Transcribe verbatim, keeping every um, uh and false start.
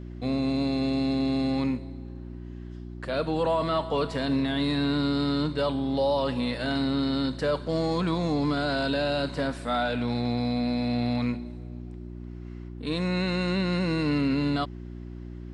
كبر مقتا عند الله أن تقولوا ما لا تفعلون. إن